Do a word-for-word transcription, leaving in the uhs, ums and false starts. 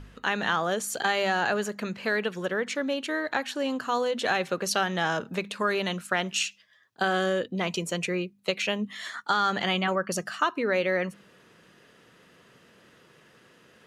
I'm Alice. I uh, I was a comparative literature major actually in college. I focused on uh, Victorian and French uh, nineteenth century fiction, um, and I now work as a copywriter. And